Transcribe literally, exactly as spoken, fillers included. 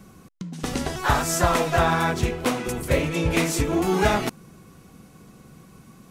A saudade quando vem ninguém segura.